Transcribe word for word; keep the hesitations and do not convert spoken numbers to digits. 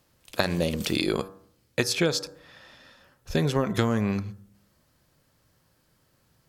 and name to you. It's just, things weren't going